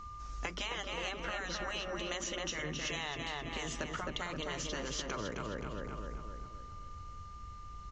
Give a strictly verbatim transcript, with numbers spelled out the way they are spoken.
Again, the Emperor's winged messenger, Jack, is the protagonist of the story.